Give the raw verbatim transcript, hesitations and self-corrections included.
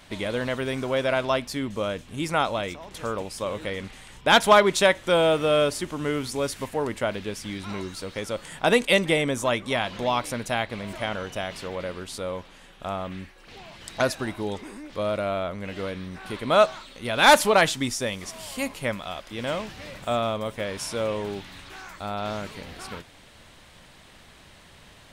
together and everything the way that I'd like to, but he's not like turtle slow. Okay, and that's why we check the the super moves list before we try to just use moves. Okay, so I think end game is like, yeah, it blocks an attack and then counter attacks or whatever. So um, that's pretty cool. But uh, I'm gonna go ahead and kick him up. Yeah, that's what I should be saying, is kick him up. You know? Um, okay, so uh, okay, let's go.